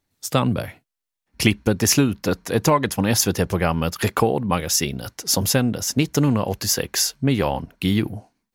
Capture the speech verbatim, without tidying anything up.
Strandberg. Klippet i slutet är taget från S V T-programmet Rekordmagasinet som sändes nittonhundraåttiosex med Jan Guillou.